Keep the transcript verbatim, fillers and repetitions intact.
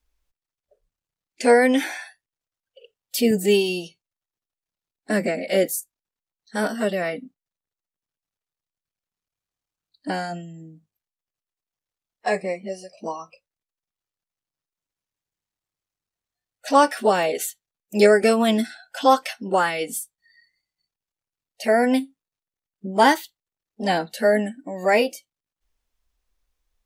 turn to the... Okay, it's... How, how do I... Um... Okay, here's a clock. Clockwise. You're going clockwise. Turn left. No, turn right.